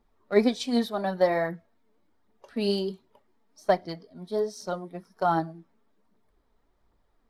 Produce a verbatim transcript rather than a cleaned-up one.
or you could choose one of their pre-selected images. So I'm going to click on